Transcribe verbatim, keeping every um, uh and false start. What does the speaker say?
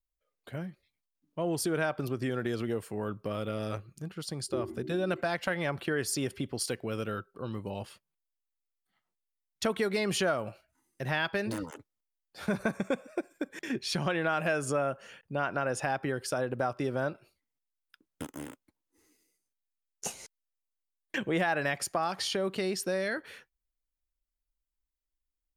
Okay. Well, we'll see what happens with Unity as we go forward, but uh, interesting stuff. They did end up backtracking. I'm curious to see if people stick with it or, or move off. Tokyo Game Show. It happened. Sean, you're not as uh, not not as happy or excited about the event. We had an Xbox showcase there.